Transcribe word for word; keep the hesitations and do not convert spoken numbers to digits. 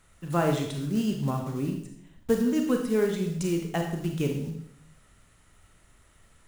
advise you to leave Marguerite, but live with her as you did at the beginning.